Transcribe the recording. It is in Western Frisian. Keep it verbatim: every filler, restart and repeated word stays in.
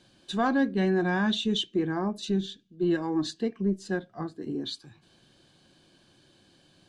Twadde generaasje spiraaltsjes wie al in stik lytser as de earste.